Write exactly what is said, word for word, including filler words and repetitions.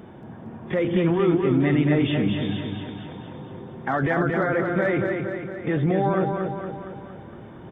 taking root in many nations. Our democratic faith is more